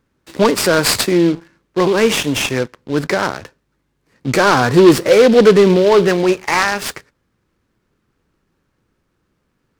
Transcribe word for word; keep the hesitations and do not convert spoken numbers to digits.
points us to relationship with God. God, who is able to do more than we ask